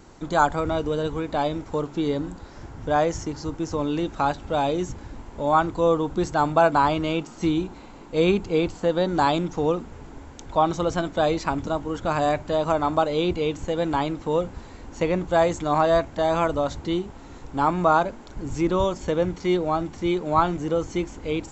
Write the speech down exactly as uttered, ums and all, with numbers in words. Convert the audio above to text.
এটি আঠারো নয় দু হাজার কুড়ি, time four P M, price six rupees only, first price one crore rupees, number nine eight C eight eight seven nine four, consolation price সান্ত্বনা পুরস্কার হাজার টাকা ঘর, number eight eight seven nine four, second prize ন হাজার টাকা ঘর দশটি, number zero seven three one three one zero six eight